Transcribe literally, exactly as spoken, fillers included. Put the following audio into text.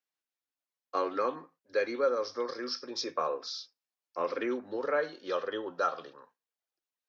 El nom deriva dels dos rius principals, el riu Murray i el riu Darling.